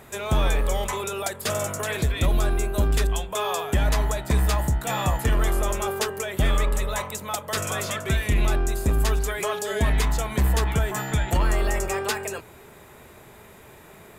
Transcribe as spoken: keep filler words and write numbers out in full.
Throwing bullet like Tom Brady. Know my nigga gon' catch the ball. Y'all don't wait just off a call. ten racks on my first play. Having cake like it's my birthday. She been eating my dick since first grade. Number one bitch on me first play. Boy, ain't like got Glock in them.